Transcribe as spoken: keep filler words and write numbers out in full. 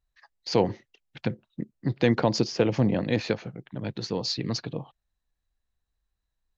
So, mit dem, mit dem kannst du jetzt telefonieren. Ist ja verrückt, ne? Wer hätte sowas jemals gedacht?